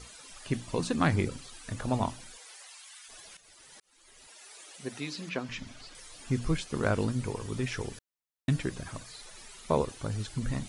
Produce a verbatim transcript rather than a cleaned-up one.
Keep close at my heels and come along. With these injunctions, he pushed the rattling door with his shoulder, entered the house, followed by his companion.